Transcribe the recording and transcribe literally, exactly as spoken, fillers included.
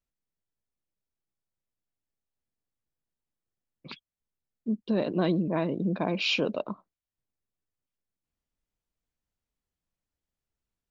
对，那应该应该是的。